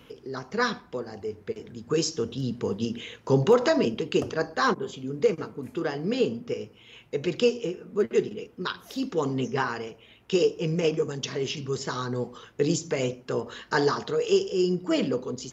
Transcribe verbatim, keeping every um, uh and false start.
La trappola del, di questo tipo di comportamento è che, trattandosi di un tema culturalmente, eh, perché eh, voglio dire, ma chi può negare che è meglio mangiare cibo sano rispetto all'altro? E, e in quello consiste